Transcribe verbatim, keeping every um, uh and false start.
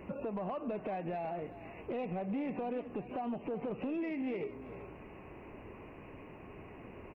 तो बहुत बचा जाए। एक हदीस और एक किस्सा मुख्तसर सुन लीजिए।